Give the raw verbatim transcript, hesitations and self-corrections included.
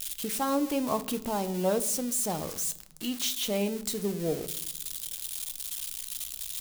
He found them occupying loathsome cells, each chained to the wall.